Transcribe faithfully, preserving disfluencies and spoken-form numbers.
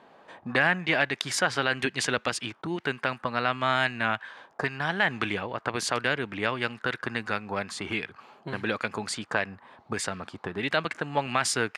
Dan dia ada kisah selanjutnya selepas itu tentang pengalaman uh, kenalan beliau ataupun saudara beliau yang terkena gangguan sihir. Dan beliau akan kongsikan bersama kita. Jadi tanpa kita membuang masa,